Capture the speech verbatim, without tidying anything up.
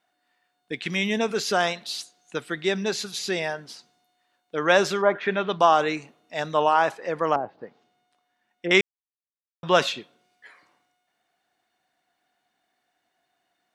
the communion of the saints, the forgiveness of sins, the resurrection of the body, and the life everlasting. Amen. God bless you.